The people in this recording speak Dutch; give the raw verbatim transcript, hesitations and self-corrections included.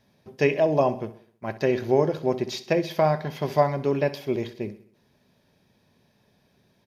T L-lampen, maar tegenwoordig wordt dit steeds vaker vervangen door L E D-verlichting.